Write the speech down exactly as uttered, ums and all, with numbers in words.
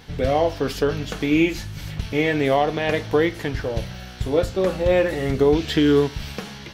bell for certain speeds, and the automatic brake control. So let's go ahead and go to